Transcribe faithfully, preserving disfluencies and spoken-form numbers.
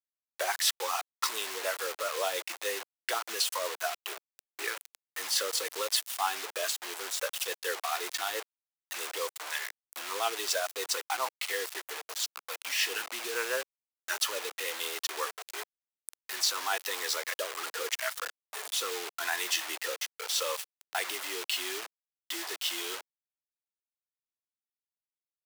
back squat, clean, whatever, but like they've gotten this far without doing it. Yeah. And so it's like, let's find the best movements that fit their body type and then go from there. And a lot of these athletes, like, I don't care if you're good at this stuff. Like, you shouldn't be good at it. That's why they pay me to work with you. And so my thing is, like, I don't want to coach effort. So, and I need you to be coachable. So if I give you a cue, do the cue,